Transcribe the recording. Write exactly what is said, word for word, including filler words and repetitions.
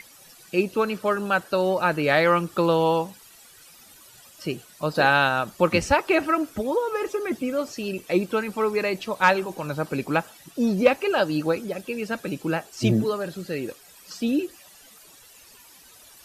A veinticuatro mató a The Iron Claw. Sí, o sea, sí. Porque Zac Efron pudo haberse metido si A veinticuatro hubiera hecho algo con esa película. Y ya que la vi, güey, ya que vi esa película, sí mm. pudo haber sucedido. Sí.